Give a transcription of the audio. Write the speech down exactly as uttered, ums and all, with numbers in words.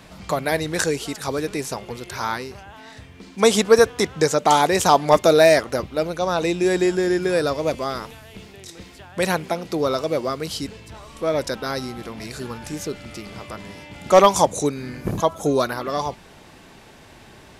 ก่อนหน้านี้ไม่เคยคิดครับว่าจะติดสองคนสุดท้ายไม่คิดว่าจะติดเดอะสตาร์ได้ซ้ำครับตอนแรกแต่แล้วมันก็มาเรื่อยๆเรื่อยๆเรื่อยๆเราก็แบบว่าไม่ทันตั้งตัวแล้วก็แบบว่าไม่คิดว่าเราจะได้ยืนอยู่ตรงนี้คือมันที่สุดจริงๆครับตอนนี้ก็ต้องขอบคุณครอบครัวนะครับแล้วก็ขอบ